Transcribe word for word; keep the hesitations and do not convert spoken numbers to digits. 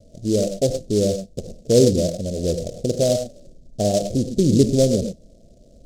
via Austria, Australia, and then a World Cup qualifier. Uh, P C, Lithuania.